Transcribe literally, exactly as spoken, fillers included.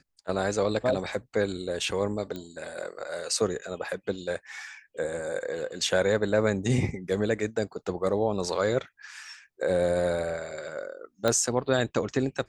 انا عايز اقول لك انا بس. بحب الشاورما بال آه، سوري، انا بحب ال... آه، الشعريه باللبن دي جميله جدا، كنت بجربها وانا صغير. آه، بس برضو يعني انت قلت لي انت